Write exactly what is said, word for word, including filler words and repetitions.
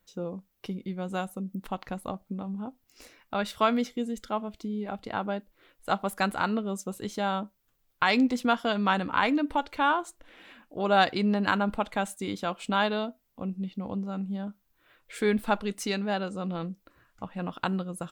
so gegenüber saß und einen Podcast aufgenommen habe. Aber ich freue mich riesig drauf auf die, auf die Arbeit. Ist auch was ganz anderes, was ich ja eigentlich mache in meinem eigenen Podcast oder in den anderen Podcasts, die ich auch schneide und nicht nur unseren hier schön fabrizieren werde, sondern auch ja noch andere Sachen